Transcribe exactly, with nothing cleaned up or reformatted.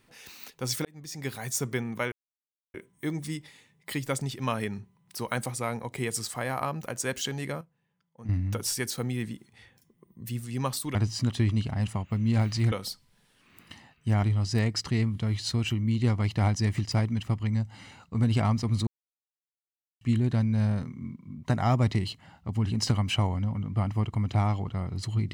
dass ich vielleicht ein bisschen gereizter bin, weil irgendwie kriege ich das nicht immer hin. So einfach sagen, okay, jetzt ist Feierabend als Selbstständiger und mhm. das ist jetzt Familie. Wie, wie, wie machst du das? Das ist natürlich nicht einfach. Bei mir halt sicher. Das? Ja, noch sehr extrem durch Social Media, weil ich da halt sehr viel Zeit mit verbringe. Und wenn ich abends auf dem Sofa spiele, dann, äh, dann arbeite ich, obwohl ich Instagram schaue, ne, und beantworte Kommentare oder suche Ideen.